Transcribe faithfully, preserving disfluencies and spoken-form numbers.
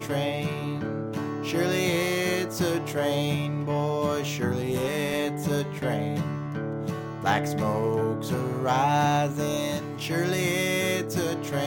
train. Surely it's a train, boy, surely it's a train. Black smokes are rising, surely it's a train.